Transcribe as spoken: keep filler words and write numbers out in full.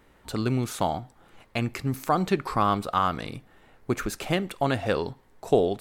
to Limousin and confronted Crame's army, which was camped on a hill called